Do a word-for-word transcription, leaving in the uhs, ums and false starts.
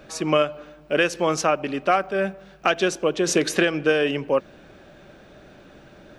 maximă responsabilitate, acest proces extrem de important.